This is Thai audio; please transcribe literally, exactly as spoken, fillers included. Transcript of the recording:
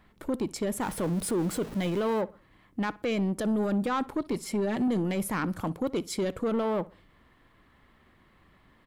ผู้ติดเชื้อสะสมสูงสุดในโลกนับเป็นจำนวนยอดผู้ติดเชื้อหนึ่งในสามของผู้ติดเชื้อทั่วโลก